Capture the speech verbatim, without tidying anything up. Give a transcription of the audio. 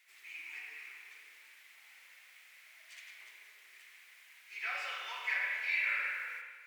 He doesn't look at Peter